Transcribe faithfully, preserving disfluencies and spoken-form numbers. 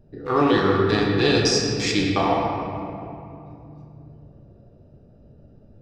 Earlier than this, she thought.